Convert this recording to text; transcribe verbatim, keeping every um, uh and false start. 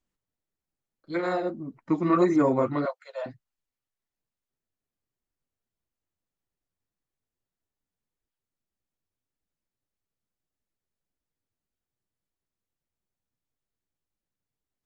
آه، تكنولوجيا وبرمجة وكده يعني.